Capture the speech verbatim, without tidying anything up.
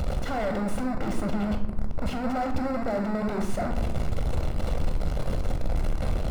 tired and sleepy, said he. If you would like to go to bed, you may do so.